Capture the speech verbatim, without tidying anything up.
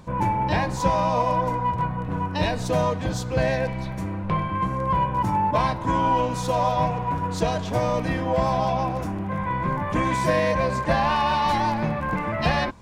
And so, and so to split by cruel sword, such holy war, crusaders die.